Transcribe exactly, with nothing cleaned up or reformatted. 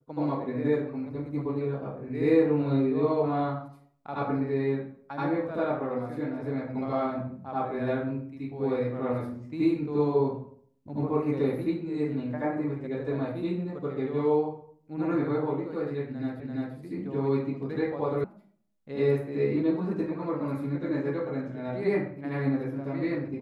como aprender, como tengo tiempo libre, aprender un nuevo idioma, aprender, a mí me gusta la programación, a veces me pongo a, a aprender algún tipo de programación distinto, un poquito de fitness, me encanta investigar temas de fitness, porque yo, uno de mis juegos favoritos es ir al gimnasio, gimnasio, sí, yo voy tipo tres, cuatro, este, y me puse a tener como el conocimiento necesario para entrenar bien, en la alimentación también,